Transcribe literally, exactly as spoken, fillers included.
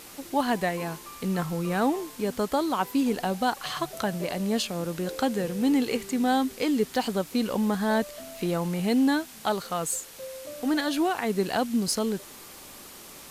وهدايا. إنه يوم يتطلع فيه الآباء حقاً لأن يشعروا بقدر من الاهتمام اللي بتحظى فيه الأمهات في يومهن الخاص. ومن أجواء عيد الأب نسلط